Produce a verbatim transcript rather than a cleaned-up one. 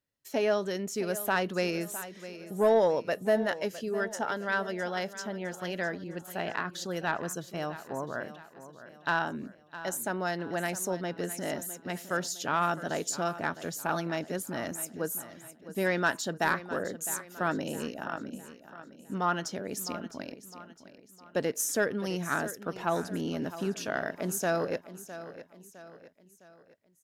failed into a sideways role. But then that, if you were to unravel your life ten years later, you would say, actually, that was a fail forward. Um, as someone, when I sold my business, my first job that I took after selling my business was very much a backwards from a um, monetary standpoint. But it certainly has propelled me in the future. And so it,